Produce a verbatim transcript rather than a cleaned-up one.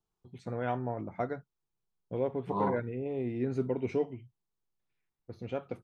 في ثانويه عامه ولا حاجه. والله كنت بفكر اه. يعني ايه ينزل برضو شغل، بس مش عارف